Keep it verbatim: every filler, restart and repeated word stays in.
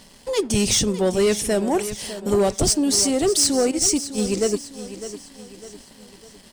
Anda yekcem Buḍyaf tamurt, d waṭas n usirem s wayes i t-yegla deg